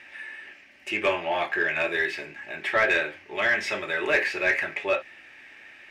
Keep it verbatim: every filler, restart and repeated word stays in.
T-Bone Walker and others, and, and try to learn some of their licks that I can play.